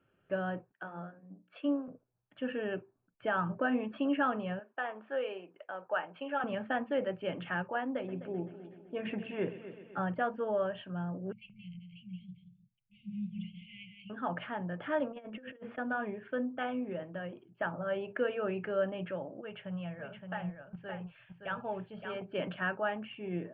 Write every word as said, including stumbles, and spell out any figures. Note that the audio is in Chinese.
个呃青就是讲关于青少年犯罪呃管青少年犯罪的检察官的一部电视剧，呃叫做什么无情挺好看的。它里面就是相当于分单元的，讲了一个又一个那种未成年人犯人罪，然后这些检察官去